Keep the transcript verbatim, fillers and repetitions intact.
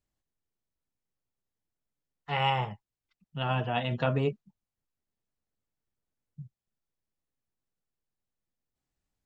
À, rồi rồi em có biết.